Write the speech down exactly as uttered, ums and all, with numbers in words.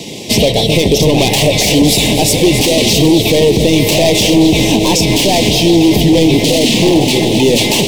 Like I came from my ex-shoes. I spit that truth, everything factual. I subtract you if you ain't with that crew. Yeah.